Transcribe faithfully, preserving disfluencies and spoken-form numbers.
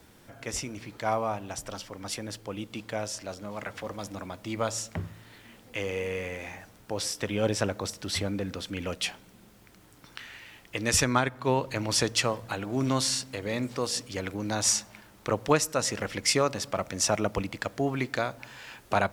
qué significaban las transformaciones políticas, las nuevas reformas normativas eh, posteriores a la Constitución del dos mil ocho. En ese marco hemos hecho algunos eventos y algunas propuestas y reflexiones para pensar la política pública, para